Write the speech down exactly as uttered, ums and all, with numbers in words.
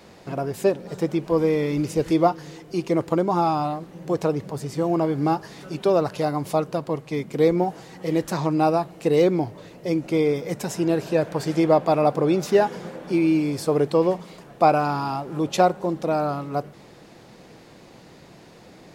Agradecer este tipo de iniciativas y que nos ponemos a vuestra disposición una vez más y todas las que hagan falta, porque creemos en esta jornada, creemos en que esta sinergia es positiva para la provincia y sobre todo para luchar contra la